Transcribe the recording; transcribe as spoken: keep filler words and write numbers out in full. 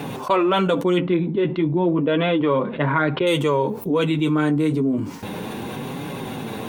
Hollande politique ƴetti googu daneejo e haakeejo waɗi ɗi maandeeji mum.